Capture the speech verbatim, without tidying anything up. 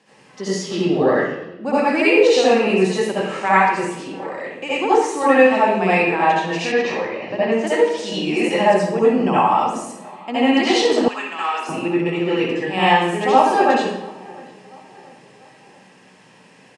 This keyboard. What my creator showed me was just the practice keyboard. It looks sort of how you might imagine a church organ, but instead of keys, it has wooden knobs. And in addition to the wooden knobs that you would manipulate with your hands, there's also a bunch of